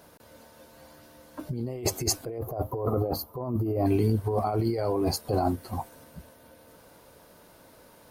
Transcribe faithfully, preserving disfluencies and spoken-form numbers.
Mi ne estis preta por respondi en lingvo alia ol Esperanto.